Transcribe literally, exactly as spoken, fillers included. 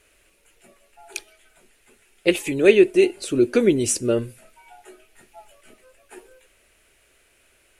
Elle fut noyautée sous le communisme.